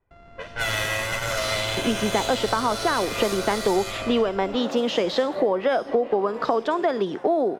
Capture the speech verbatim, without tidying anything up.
预计在二十八号下午顺利三读，立委们历经水深火热，郭国文口中的礼物